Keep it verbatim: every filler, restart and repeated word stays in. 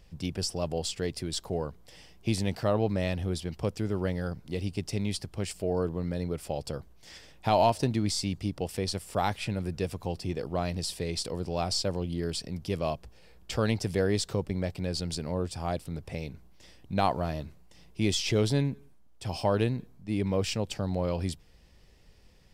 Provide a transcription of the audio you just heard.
deepest level, straight to his core. He's an incredible man who has been put through the ringer, yet he continues to push forward when many would falter. How often do we see people face a fraction of the difficulty that Ryan has faced over the last several years and give up, turning to various coping mechanisms in order to hide from the pain? Not Ryan. He has chosen to harden the emotional turmoil he's